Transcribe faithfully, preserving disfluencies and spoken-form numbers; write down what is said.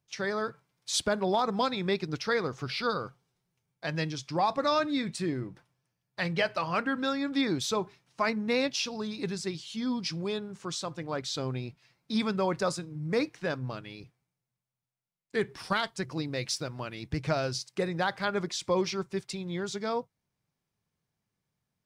trailer, spend a lot of money making the trailer for sure, and then just drop it on YouTube and get the one hundred million views. So financially, it is a huge win for something like Sony, even though it doesn't make them money. It practically makes them money because getting that kind of exposure fifteen years ago,